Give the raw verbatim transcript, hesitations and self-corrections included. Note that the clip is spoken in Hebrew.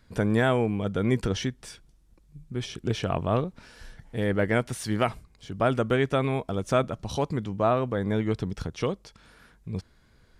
נתניהו, מדענית ראשית בש... לשעבר, בהגנת הסביבה, שבא לדבר איתנו על הצד הפחות מדובר באנרגיות המתחדשות.